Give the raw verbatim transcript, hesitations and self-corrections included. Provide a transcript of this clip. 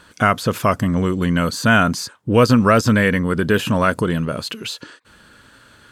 abso-fucking-lutely no sense wasn't resonating with additional equity investors.